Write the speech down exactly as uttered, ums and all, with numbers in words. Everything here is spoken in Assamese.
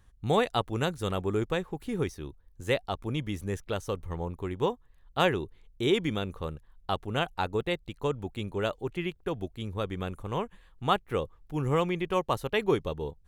মই আপোনাক জনাবলৈ পাই সুখী হৈছো যে আপুনি বিজনেছ ক্লাছত ভ্ৰমণ কৰিব আৰু এই বিমানখন আপোনাৰ আগতে টিকট বুকিং কৰা অতিৰিক্ত বুকিং হোৱা বিমানখনৰ মাত্ৰ পোন্ধৰ মিনিটৰ পাছতে গৈ পাব।